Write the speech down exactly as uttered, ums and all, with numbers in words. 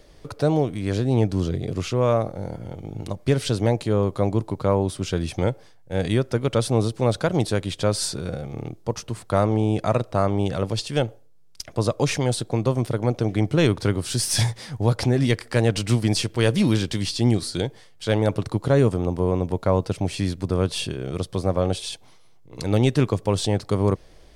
Rok temu, jeżeli nie dłużej, ruszyła, no, pierwsze wzmianki o Kangur Kukao usłyszeliśmy i od tego czasu no, zespół nasz karmi co jakiś czas pocztówkami, artami, ale właściwie poza ośmiosekundowym fragmentem gameplayu, którego wszyscy łaknęli jak kania dżdżu, więc się pojawiły rzeczywiście newsy, przynajmniej na polsku krajowym, no bo, no bo K O też musi zbudować rozpoznawalność no nie tylko w Polsce, nie tylko w Europie.